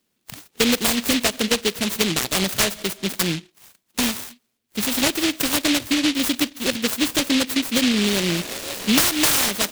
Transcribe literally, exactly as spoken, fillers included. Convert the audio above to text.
bin mit meinem Kind auf dem Rückweg vom Schwimmbad. Eine Frau spricht mich an. Dass es heutige Tage noch Jugendliche gibt, die ihre Geschwisterchen mit zum Schwimmen nehmen. Mama, sagt